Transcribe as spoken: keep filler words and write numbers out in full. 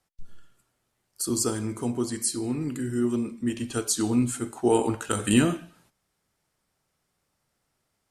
Zu seinen Kompositionen gehören Meditationen für Chor und Klavier.